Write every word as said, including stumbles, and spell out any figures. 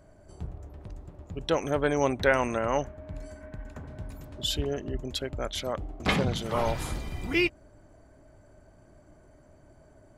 We don't have anyone down now. You see it? You can take that shot and finish it off. We